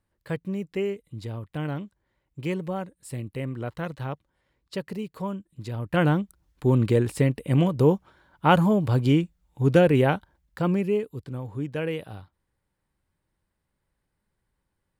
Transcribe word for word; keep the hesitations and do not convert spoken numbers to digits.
ᱠᱷᱟᱹᱴᱱᱤᱛᱮ ᱡᱟᱣ ᱴᱟᱲᱟᱝ ᱜᱮᱞᱵᱟᱨ ᱥᱮᱱᱴᱮᱢ ᱞᱟᱛᱟᱨ ᱫᱷᱟᱯ ᱪᱟᱹᱠᱨᱤ ᱠᱷᱚᱱ ᱡᱟᱣ ᱴᱟᱲᱟᱝ ᱯᱩᱱᱜᱮᱞ ᱥᱮᱱᱴ ᱮᱢᱚᱜ ᱫᱚ ᱟᱨᱦᱚᱸ ᱵᱷᱟᱹᱜᱤ ᱦᱩᱫᱟᱹ ᱨᱮᱭᱟᱜ ᱠᱟᱹᱢᱤᱨᱮ ᱩᱛᱱᱟᱹᱣ ᱦᱩᱭ ᱫᱟᱲᱮᱭᱟᱜᱼᱟ ᱾